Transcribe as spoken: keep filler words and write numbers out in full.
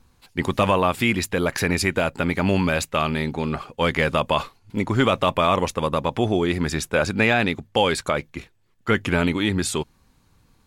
niin kuin tavallaan fiilistelläkseni sitä, että mikä mun mielestä on niin kuin oikea tapa, niin kuin hyvä tapa ja arvostava tapa puhua ihmisistä. Ja sitten ne jäi niin kuin pois kaikki, kaikki nämä niin kuin ihmissuhteet.